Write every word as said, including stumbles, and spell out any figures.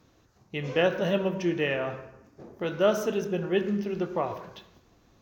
in Bethlehem of Judea, for thus it has been written through the prophet,